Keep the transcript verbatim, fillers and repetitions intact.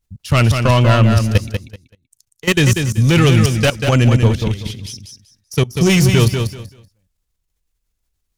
trying to strong arm the state. It is, it is literally step one in negotiations. So please, Bill,